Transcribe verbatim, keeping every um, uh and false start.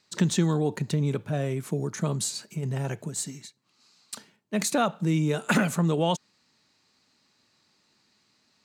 consumer will continue to pay for Trump's inadequacies. Next up, the uh, from the Wall Street